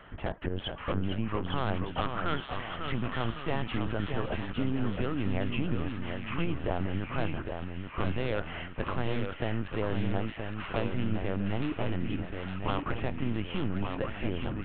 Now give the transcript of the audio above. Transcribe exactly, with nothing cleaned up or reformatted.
Protectors from medieval times are cursed to become statues until a scheming billionaire genius frees them in the present. From there, the clan spends their nights fighting their many enemies while protecting the humans that fear them.